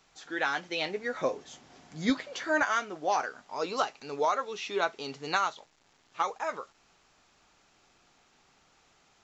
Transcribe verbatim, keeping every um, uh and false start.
screwed on to the end of your hose, you can turn on the water all you like, and the water will shoot up into the nozzle. However,